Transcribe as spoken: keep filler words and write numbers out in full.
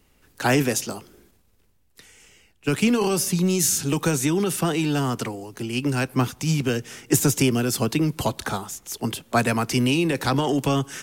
Kai Wessler. Gioachino Rossinis L'occasione fa il ladro, Gelegenheit macht Diebe, ist das Thema des heutigen Podcasts. Und bei der Matinee in der Kammeroper